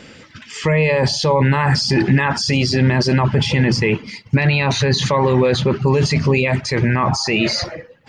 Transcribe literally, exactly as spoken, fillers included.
Freire saw Nazism as an opportunity. Many of his followers were politically active Nazis.